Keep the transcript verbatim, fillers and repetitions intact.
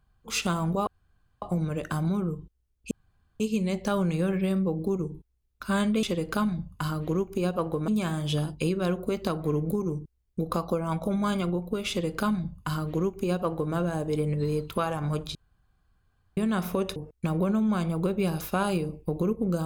kushangwa omuri Amuru haihi n'etawuni y'orurembo guru kandi esherekamu aha gurupu y'abagoma b'enyanja ei barikweta Guruguru gukakora nk'omwanya gw'okwesherekamu aha gurupu y'abagoma ababaire nibeetwara Mogi. Yo na Fort nagwo n'omwanya gw'ebyafaayo ogurikugamba